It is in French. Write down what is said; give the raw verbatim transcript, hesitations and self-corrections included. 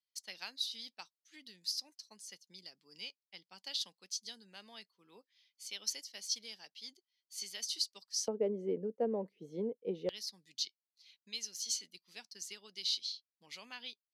Instagram, suivie par plus de cent trente-sept mille abonnés, elle partage son quotidien de maman écolo, ses recettes faciles et rapides, ses astuces pour s'organiser notamment en cuisine et gérer son budget, mais aussi ses découvertes zéro déchet. Bonjour Marie.